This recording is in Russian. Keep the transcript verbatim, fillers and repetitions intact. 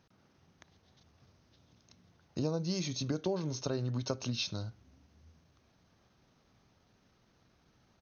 Я надеюсь, у тебя тоже настроение будет отличное.